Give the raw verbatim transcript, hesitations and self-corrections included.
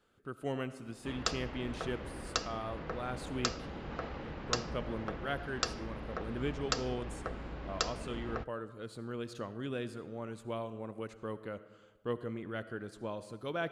performance of the city championships uh, last week. You broke a couple of records, you won a couple individual golds. Uh, also, you were a part of uh, some really strong relays that won as well, and one of which broke a broke a meet record as well. So go back